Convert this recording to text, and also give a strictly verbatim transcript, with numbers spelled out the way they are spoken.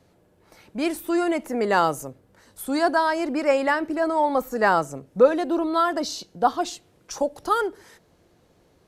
Bir su yönetimi lazım. Suya dair bir eylem planı olması lazım. Böyle durumlarda daha çoktan